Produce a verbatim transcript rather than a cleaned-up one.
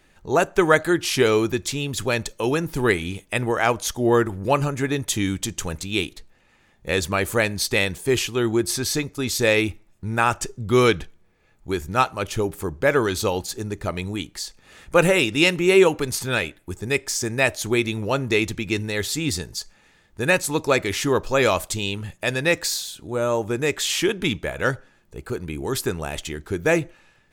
Let the record show the teams went oh and three and were outscored one hundred two to twenty-eight. As my friend Stan Fischler would succinctly say, not good, with not much hope for better results in the coming weeks. But hey, the N B A opens tonight, with the Knicks and Nets waiting one day to begin their seasons. The Nets look like a sure playoff team, and the Knicks, well, the Knicks should be better. They couldn't be worse than last year, could they?